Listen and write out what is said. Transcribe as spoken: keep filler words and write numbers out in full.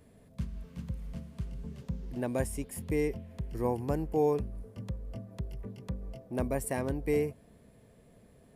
number six पे Roman Paul, number seven पे